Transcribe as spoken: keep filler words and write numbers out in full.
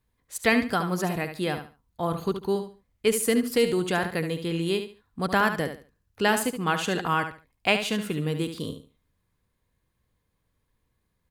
Stent کا مظاہرہ کیا اور خود کو اس صنف سے دوچار کرنے کے لیے متعدد کلاسک مارشل آرٹ ایکشن فلمیں دیکھیں ۔